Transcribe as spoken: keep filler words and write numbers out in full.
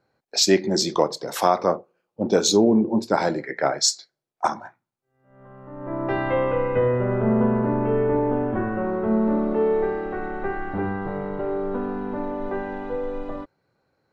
Es segne sie Gott, der Vater und der Sohn und der Heilige Geist. Amen.